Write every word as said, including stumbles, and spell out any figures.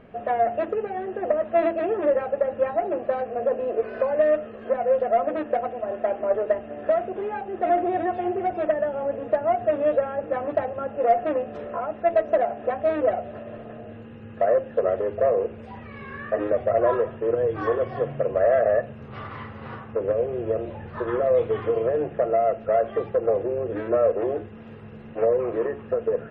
इसी बयान पर बात करने के लिए हमने राबता किया है मुमताज मजहबी स्कॉलर जावेद गहामदी साहब हमारे साथ मौजूद है। बहुत शुक्रिया, आपने समझ लिया अपना पेन की वक्त दादा गहामदी साहब। कहिएगा इस्लामी तालीमात की रोशनी में आपका तबसरा क्या कहेंगे आप? शायद सुना देता हूँ। अल्लाह ताला ने सूरह यूनुस में फरमाया है तो वही यम सला काशिफ लहू इल्ला हू वही